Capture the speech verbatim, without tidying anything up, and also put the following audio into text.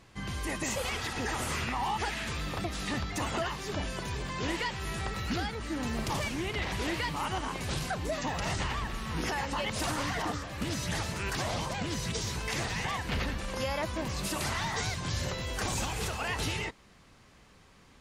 出てのどっちだうが悪くはない見えねえうがまだだそれだ感激したやらせそれ切る